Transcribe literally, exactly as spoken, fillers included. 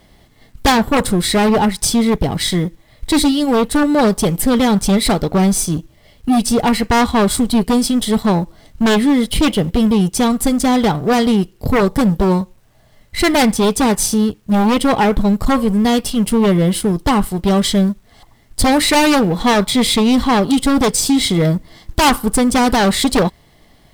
但霍楚十二月二十七日表示，这是因为周末检测量减少的关系，预计二十八号数据更新之后，每日确诊病例将增加两万例或更多。圣诞节假期，纽约州儿童 COVID 十九 住院人数大幅飙升，从十二月五号至十一号一周的七十人，大幅增加到十九